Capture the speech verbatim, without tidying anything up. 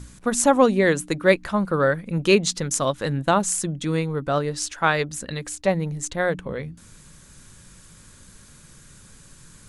For several years, the great conqueror engaged himself in thus subduing rebellious tribes and extending his territory.